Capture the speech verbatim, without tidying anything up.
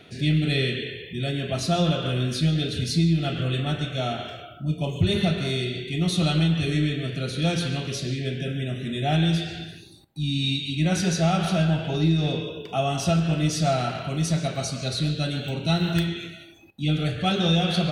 En septiembre del año pasado, la prevención del suicidio, una problemática muy compleja que, que no solamente vive en nuestra ciudad, sino que se vive en términos generales. Y, y gracias a APSA hemos podido avanzar con esa, con esa capacitación tan importante y el respaldo de APSA